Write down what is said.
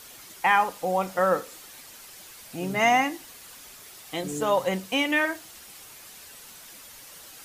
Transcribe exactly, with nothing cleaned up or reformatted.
out on earth. Amen. Mm-hmm. And mm-hmm. so an inner